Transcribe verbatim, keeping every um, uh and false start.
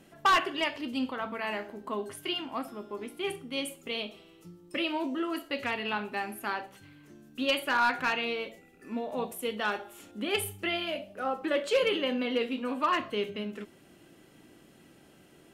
patrulea clip din colaborarea cu Coke Stream. O să vă povestesc despre primul blues pe care l-am dansat, piesa care m-a obsedat, despre uh, plăcerile mele vinovate pentru